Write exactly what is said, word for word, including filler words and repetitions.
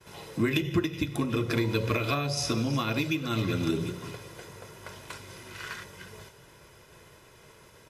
வெளிப்படுத்திக் கொண்டிருக்கிற இந்த பிரகாசமும் அறிவினால் வந்தது.